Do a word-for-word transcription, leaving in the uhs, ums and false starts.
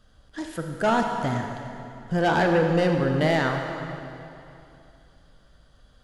I forgot that, but I remember now.